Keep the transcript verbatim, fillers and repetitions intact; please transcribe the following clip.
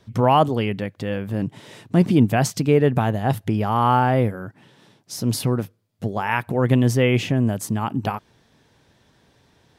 broadly addictive and might be investigated by the F B I or some sort of black organization that's not doc.